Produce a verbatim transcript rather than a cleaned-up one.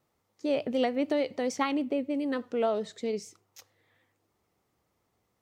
Και δηλαδή το, το Shiny Day δεν είναι απλώς, ξέρεις,